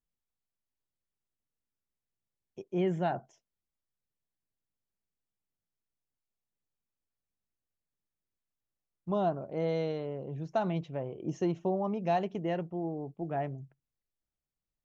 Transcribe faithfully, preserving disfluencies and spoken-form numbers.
Exato. Mano, é justamente, velho. Isso aí foi uma migalha que deram pro, pro Gaiman.